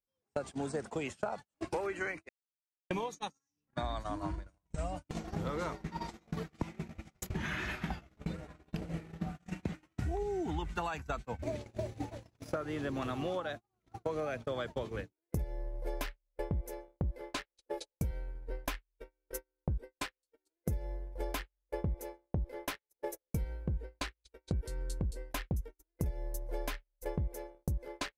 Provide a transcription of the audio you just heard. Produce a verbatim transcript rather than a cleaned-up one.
Such musette com isso, sabe? What are we drinking? Mimosa? No, no, no. No. No. Uuu, lupite like za to. Sad idemo na more. Pogledajte ovaj pogled.